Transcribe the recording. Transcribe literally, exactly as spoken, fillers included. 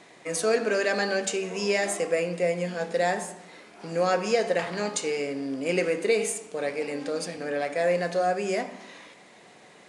Comenzó el programa Noche y Día hace veinte años atrás. No había trasnoche en L B tres, por aquel entonces no era la cadena todavía.